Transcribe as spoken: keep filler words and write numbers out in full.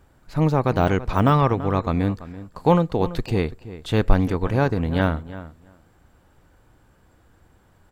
상사가 나를 반항하러 몰아가면 그거는 또 어떻게 재반격을 해야 되느냐?